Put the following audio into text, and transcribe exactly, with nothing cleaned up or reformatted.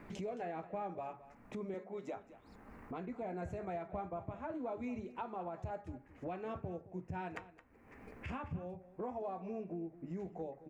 Kiona ya kwamba tumekuja. Maandiko yanasema ya kwamba pahali wawili ama watatu wanapokutana, hapo Roho wa Mungu yuko.